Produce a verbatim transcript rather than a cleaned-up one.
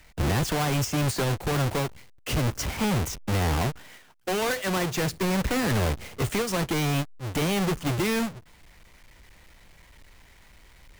and that's why he seems so, quote-unquote, content now? Or am I just being paranoid? It feels like a damned if you do,